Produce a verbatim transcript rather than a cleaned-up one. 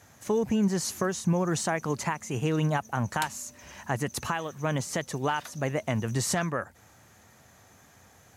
Philippines' first motorcycle taxi hailing app, Angkas, as its pilot run is set to lapse by the end of December.